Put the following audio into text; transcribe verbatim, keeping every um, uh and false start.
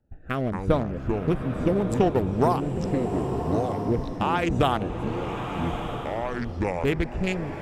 How I'm telling you. Listen, someone told a rock with eyes on it. They became